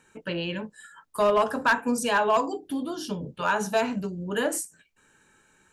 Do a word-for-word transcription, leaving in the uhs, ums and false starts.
tempero, coloca para cozinhar logo tudo junto, as verduras